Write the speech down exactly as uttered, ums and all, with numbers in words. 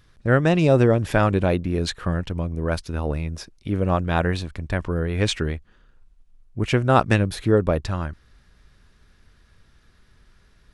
There are many other unfounded ideas current among the rest of the Hellenes, even on matters of contemporary history, which have not been obscured by time.